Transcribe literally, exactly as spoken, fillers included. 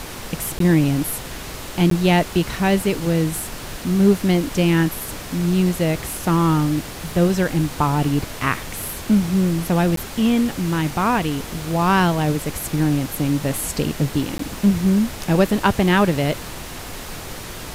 experience. And yet, because it was movement, dance, music, song, those are embodied acts. Mm-hmm. So I was in my body while I was experiencing this state of being. Mm-hmm. I wasn't up and out of it.